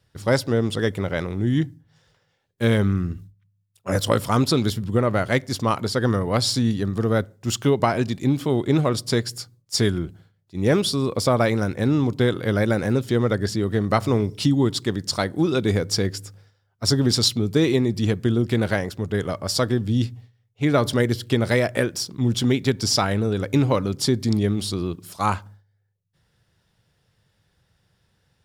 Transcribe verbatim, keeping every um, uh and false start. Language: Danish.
tilfreds med dem, så kan jeg generere nogle nye. Øhm, og jeg tror i fremtiden, hvis vi begynder at være rigtig smarte, så kan man jo også sige, jamen ved du hvad, du skriver bare alt dit info, indholdstekst til din hjemmeside, og så er der en eller anden model, eller et eller andet firma, der kan sige, okay, men hvad for nogle keywords skal vi trække ud af det her tekst? Og så kan vi så smide det ind i de her billedgenereringsmodeller, og så kan vi helt automatisk generere alt multimediedesignet eller indholdet til din hjemmeside fra